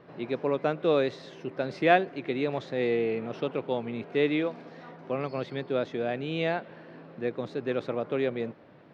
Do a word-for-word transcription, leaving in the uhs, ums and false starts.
y que por lo tanto es sustancial y queríamos eh, nosotros como Ministerio poner en conocimiento de la ciudadanía del, del Observatorio Ambiental.